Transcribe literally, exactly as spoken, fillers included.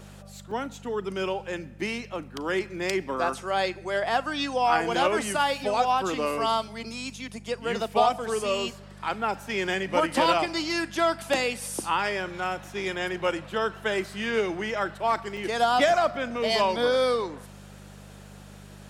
Scrunch toward the middle and be a great neighbor. That's right. Wherever you are, I whatever site you're watching from, we need you to get rid you of the buffer for seat. Those. I'm not seeing anybody We're get talking up. to you, jerkface. I am not seeing anybody. Jerkface, you. We are talking to you. Get up. Get up and move and over. move.